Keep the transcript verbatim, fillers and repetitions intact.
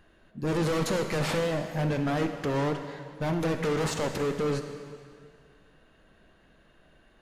There is also a cafe and a night tour run by tourist operators.